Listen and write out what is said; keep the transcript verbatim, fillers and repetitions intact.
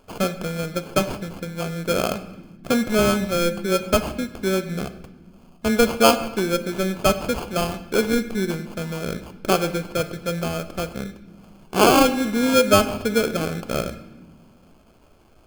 cleansing of the substance of one God, comparing her to a freshly filled nut. And the philosophy that is in such a flask is repeating some words, part of the subject are not present. Ah, you do your best to get down there.